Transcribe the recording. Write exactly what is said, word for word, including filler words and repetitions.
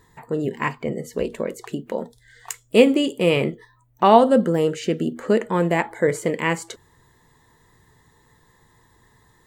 when you act in this way towards people. In the end, all the blame should be put on that person as to